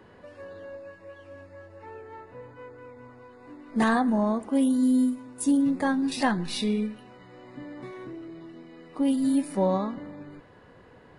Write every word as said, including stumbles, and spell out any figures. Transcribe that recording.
南无皈依金刚上师。皈依佛，